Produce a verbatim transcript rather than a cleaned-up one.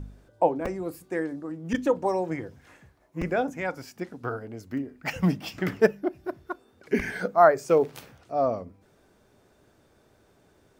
Oh, now you will sit there and go, get your butt over here. He does. He has a sticker burr in his beard. All right, so um,